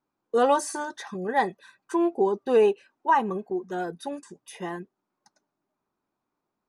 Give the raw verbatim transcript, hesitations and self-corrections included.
俄罗斯承认中国对外蒙古的宗主权。